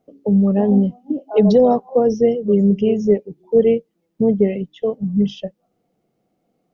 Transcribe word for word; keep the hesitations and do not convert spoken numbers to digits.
umuramye. ibyo wakoze bimbwize ukuri ntugire icyo umpisha.